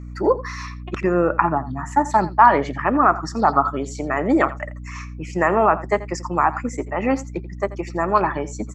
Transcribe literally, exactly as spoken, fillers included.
tout, et que ah bah bien ça, ça me parle et j'ai vraiment l'impression d'avoir réussi ma vie en fait. Et finalement, bah, peut-être que ce qu'on m'a appris, c'est pas juste, et peut-être que finalement la réussite,